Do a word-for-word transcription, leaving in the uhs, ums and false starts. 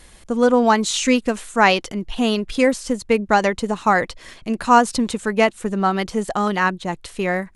The little one's shriek of fright and pain pierced his big brother to the heart and caused him to forget for the moment his own abject fear.